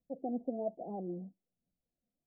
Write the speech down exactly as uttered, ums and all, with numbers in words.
So finishing up, um,